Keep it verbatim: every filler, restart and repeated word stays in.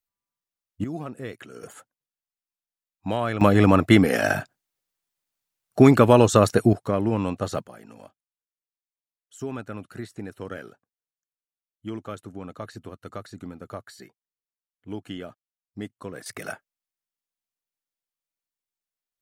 Johan Eklöf. Maailma ilman pimeää. Kuinka valosaaste uhkaa luonnon tasapainoa? Suomentanut Kristine Thorell. Julkaistu vuonna kaksituhattakaksikymmentäkaksi. Lukija Mikko Leskelä.